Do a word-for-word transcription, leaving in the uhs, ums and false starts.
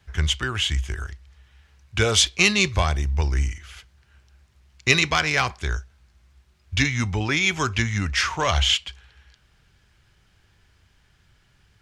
conspiracy theory. Does anybody believe, anybody out there, do you believe or do you trust